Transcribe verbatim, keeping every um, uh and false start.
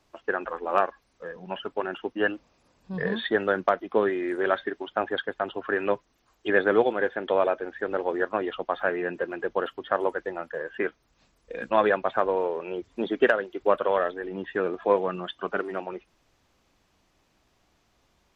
nos quieran trasladar. Eh, uno se pone en su piel, uh-huh. eh, siendo empático y ve las circunstancias que están sufriendo y desde luego merecen toda la atención del gobierno y eso pasa evidentemente por escuchar lo que tengan que decir. Eh, no habían pasado ni, ni siquiera veinticuatro horas del inicio del fuego en nuestro término municipal.